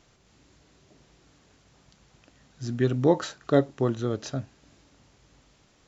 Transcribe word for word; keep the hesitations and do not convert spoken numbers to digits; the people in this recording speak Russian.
sberbox как пользоваться